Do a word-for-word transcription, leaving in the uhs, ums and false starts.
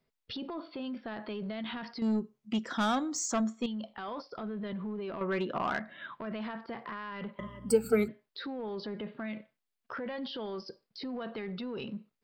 people think that they then have to become something else other than who they already are, or they have to add different tools or different credentials to what they're doing.